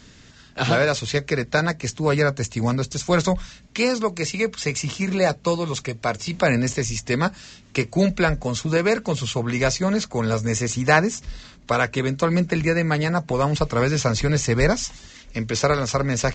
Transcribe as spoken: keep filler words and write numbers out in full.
a través de la Sociedad Queretana, que estuvo ayer atestiguando este esfuerzo. ¿Qué es lo que sigue? Pues exigirle a todos los que participan en este sistema que cumplan con su deber, con sus obligaciones, con las necesidades, para que eventualmente el día de mañana podamos, a través de sanciones severas, empezar a lanzar mensajes